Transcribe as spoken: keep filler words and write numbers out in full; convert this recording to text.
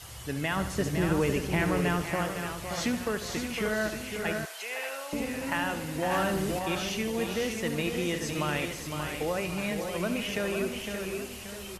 The mount system, the way the camera mounts on, super secure. I do have one issue with this, and maybe it's my boy hands, but let me show you.